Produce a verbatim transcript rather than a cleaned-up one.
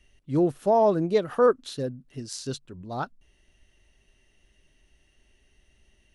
"You'll fall and get hurt," said his sister Blot.